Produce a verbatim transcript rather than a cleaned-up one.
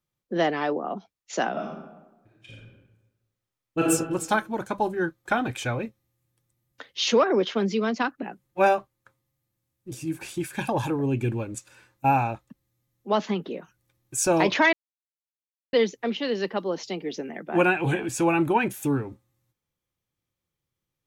than I will. So gotcha. let's let's talk about a couple of your comics, shall we? Sure. Which ones do you want to talk about? Well, you've you've got a lot of really good ones. Uh, well, thank you. So I try. There's, I'm sure there's a couple of stinkers in there, but when I so when I'm going through,